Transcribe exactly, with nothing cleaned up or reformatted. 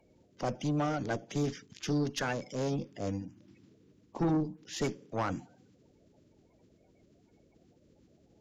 Fatima Latif Chu Chai A and Khoo Sik Wan.